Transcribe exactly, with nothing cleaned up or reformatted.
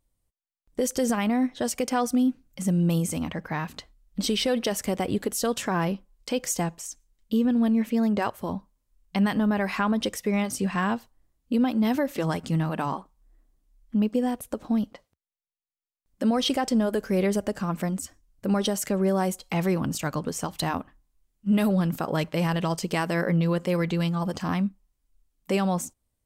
This designer, Jessica tells me, is amazing at her craft, and she showed Jessica that you could still try, take steps, even when you're feeling doubtful, and that no matter how much experience you have, you might never feel like you know it all. And maybe that's the point. The more she got to know the creators at the conference, the more Jessica realized everyone struggled with self-doubt. No one felt like they had it all together or knew what they were doing all the time. They almost